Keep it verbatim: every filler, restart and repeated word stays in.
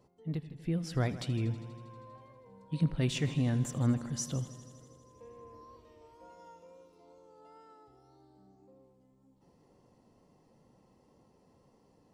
And if it feels right to you, you can place your hands on the crystal.